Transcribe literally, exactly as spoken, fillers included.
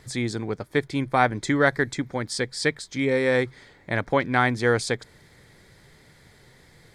season with a fifteen five and two record, two point six six G A A, and a point nine oh six